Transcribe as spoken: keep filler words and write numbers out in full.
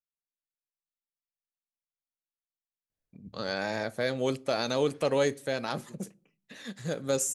آه، فاهم، قلت انا قلت رايت فان عامة. بس